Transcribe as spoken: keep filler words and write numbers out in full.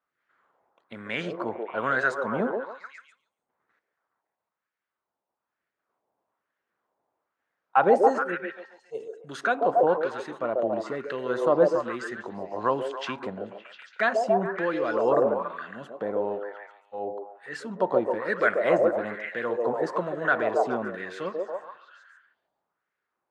¿En México? ¿Alguna vez has comido? A veces, eh, buscando fotos así para publicidad y todo eso, a veces le dicen como roast chicken, ¿no? Casi un pollo al horno, digamos, pero o es un poco diferente. Bueno, es diferente, pero co- es como una versión de eso.